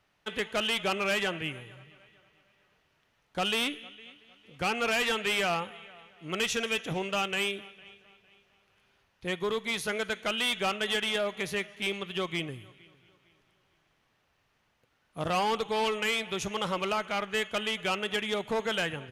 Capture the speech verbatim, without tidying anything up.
ते कली गन रह जाती है, कली गन रह जाती आ, मनुष्य विच हुंदा नहीं। ते गुरु की संगत कली गन जिहड़ी आ किसी कीमत जोगी नहीं। रौंद कोल नहीं, दुश्मन हमला कर दे, कली गन जिहड़ी औखो के लै जांदे।